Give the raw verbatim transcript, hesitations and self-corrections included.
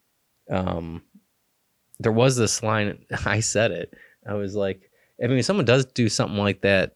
um, there was this line. I said it. I was like, I mean, if someone does do something like that